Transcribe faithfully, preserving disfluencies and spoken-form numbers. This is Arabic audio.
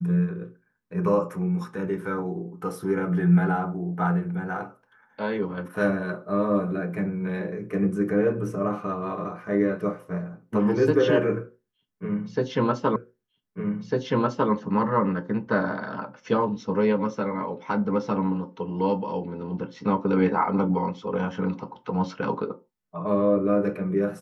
بإضاءته مختلفة وتصوير قبل الملعب وبعد الملعب. ايوه. فا اه لا كان كانت ذكريات بصراحة حاجة تحفة. ما طب بالنسبة حسيتش لل مم. حسيتش مثلا مم. حسيتش مثلا في مرة انك انت في عنصرية مثلا، او حد مثلا من الطلاب او من المدرسين او كده بيتعاملك بعنصرية عشان انت كنت مصري او كده؟ اه لا ده كان بيحصل